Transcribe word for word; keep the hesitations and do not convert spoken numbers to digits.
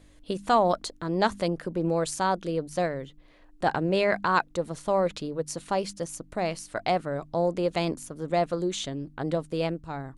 He thought, and nothing could be more sadly absurd, that a mere act of authority would suffice to suppress for ever all the events of the Revolution and of the Empire.